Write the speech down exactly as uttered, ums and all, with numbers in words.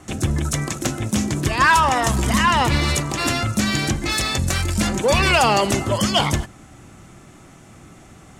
Ciao, ciao. Ancora, ancora.